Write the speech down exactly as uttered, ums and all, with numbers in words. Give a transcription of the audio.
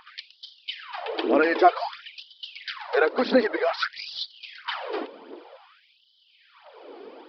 और ये चाकू मेरा कुछ नहीं बिगाड़ सकती।